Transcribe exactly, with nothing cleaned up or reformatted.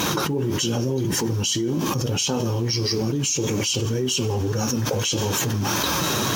actualitzada la informació adreçada als usuaris sobre els serveis elaborada en qualsevol format.